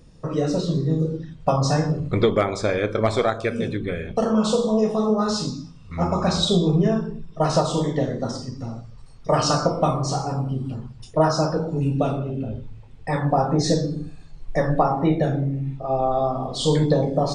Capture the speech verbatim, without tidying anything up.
biasa sebenarnya untuk bangsa ini. Untuk bangsa ya, termasuk rakyatnya ya, juga ya. Termasuk mengevaluasi hmm. apakah sesungguhnya rasa solidaritas kita, rasa kebangsaan kita, rasa keguriban kita, empati, empati dan uh, solidaritas